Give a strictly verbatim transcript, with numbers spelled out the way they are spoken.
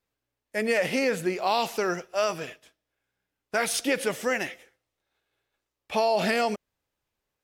and yet he is the author of it. That's schizophrenic. Paul Helm